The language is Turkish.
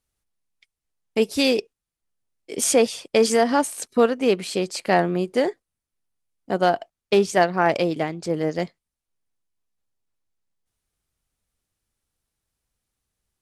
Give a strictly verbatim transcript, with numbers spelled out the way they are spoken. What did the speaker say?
Peki şey ejderha sporu diye bir şey çıkar mıydı? Ya da ejderha eğlenceleri.